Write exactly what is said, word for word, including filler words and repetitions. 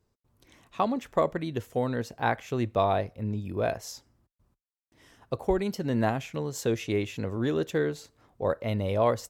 How much property do foreigners actually buy in the U S? According to the National Association of Realtors, or N A R